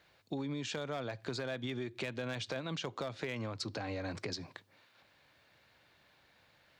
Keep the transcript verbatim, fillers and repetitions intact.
Új műsorral legközelebb jövő kedden este nem sokkal fél nyolc után jelentkezünk.